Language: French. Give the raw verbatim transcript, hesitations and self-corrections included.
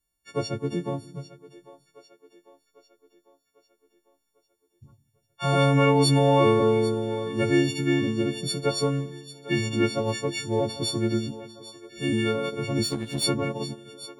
Passe à côté, passe, passe à côté, passe, passe à côté, passe, passe à côté, passe, passe à côté, passe. Ah, malheureusement, euh, il y avait, je devais, il y avait qu'une seule personne, et je devais faire un choix, tu vois, entre sauver deux vies. Et, euh, j'en ai sauvé qu'une seule, malheureusement.